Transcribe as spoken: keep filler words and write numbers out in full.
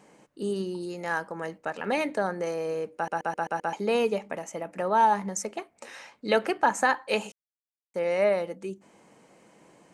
y nada, como el Parlamento, donde pasan leyes para ser aprobadas, no sé qué. Lo que pasa es que ser